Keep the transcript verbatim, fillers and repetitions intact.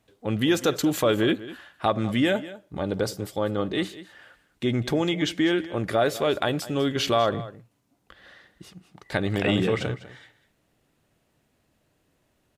Und wie es der Zufall will, haben wir, meine besten Freunde und ich, gegen Toni gespielt und Greifswald eins null geschlagen. Ich, kann ich mir gar nicht vorstellen.